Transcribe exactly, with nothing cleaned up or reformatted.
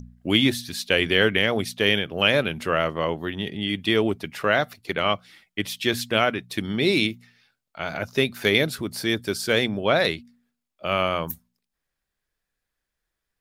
We used to stay there. Now we stay in Atlanta and drive over, and you, you deal with the traffic and all. It's just not it to me. I, I think fans would see it the same way. Um,